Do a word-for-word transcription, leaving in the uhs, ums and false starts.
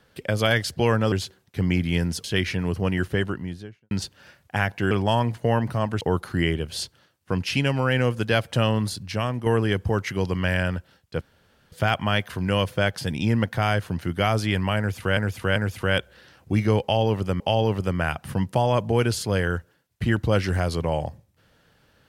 As I explore another comedian's conversation with one of your favorite musicians, actors, long-form conversation, or creatives. From Chino Moreno of the Deftones, John Gourley of Portugal the Man, to Fat Mike from NoFX, and Ian MacKaye from Fugazi and Minor Threat, or Threat, or Threat, we go all over them, all over the map. From Fall Out Boy to Slayer, Peer Pleasure has it all.